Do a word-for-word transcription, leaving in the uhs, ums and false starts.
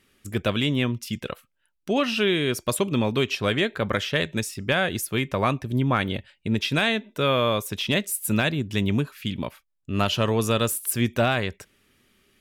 изготовлением титров. Позже способный молодой человек обращает на себя и свои таланты внимание и начинает э, сочинять сценарии для немых фильмов. Наша роза расцветает.